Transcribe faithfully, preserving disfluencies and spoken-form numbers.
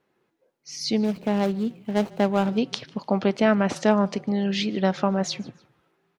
Sumer Karayi reste à Warwick pour compléter un master en technologie de l'information.